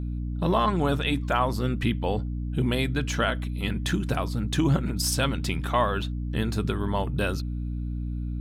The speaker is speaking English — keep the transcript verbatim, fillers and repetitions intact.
along with eight thousand people who made the trek in two thousand two hundred seventeen cars into the remote desert.